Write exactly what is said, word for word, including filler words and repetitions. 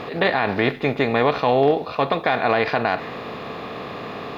ได้อ่านบรีฟจริงๆไหมว่าเขาเขาต้องการอะไรขนาด